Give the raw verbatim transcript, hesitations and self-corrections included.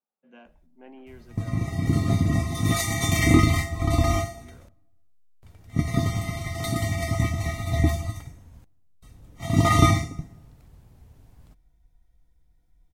That many years ago.